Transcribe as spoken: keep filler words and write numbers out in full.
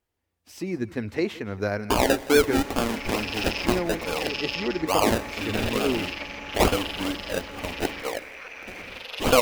see the temptation of that in the church, because, you know, when, if you were to become a Christian and move